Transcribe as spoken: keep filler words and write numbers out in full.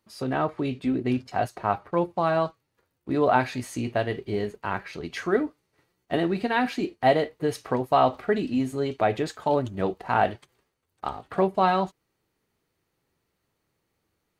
So now if we do the test path profile, we will actually see that it is actually true. And then we can actually edit this profile pretty easily by just calling notepad uh, profile.